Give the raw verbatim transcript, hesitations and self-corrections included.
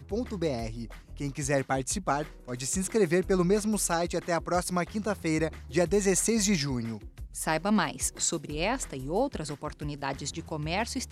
ponto b r. Quem quiser participar, pode se inscrever pelo mesmo site até a próxima quinta-feira, dia dezesseis de junho. Saiba mais sobre esta e outras oportunidades de comércio